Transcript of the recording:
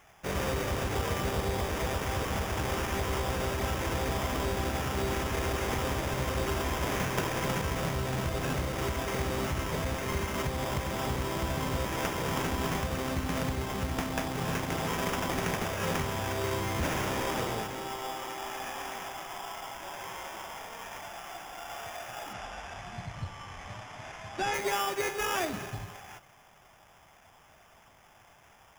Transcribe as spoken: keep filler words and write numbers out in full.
Thank y'all, good night.